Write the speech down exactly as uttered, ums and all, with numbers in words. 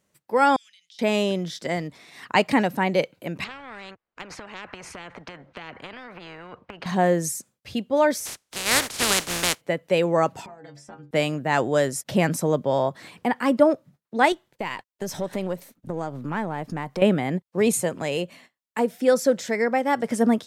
grown and changed, and I kind of find it empowering. I'm so happy Seth did that interview because people are scared to admit that they were a part of something that was cancelable. And I don't like that. This whole thing with the love of my life, Matt Damon, recently, I feel so triggered by that because I'm like,